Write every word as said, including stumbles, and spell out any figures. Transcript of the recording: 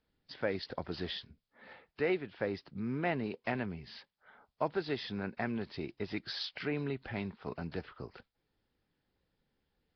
faced opposition. David faced many enemies. Opposition and enmity is extremely painful and difficult.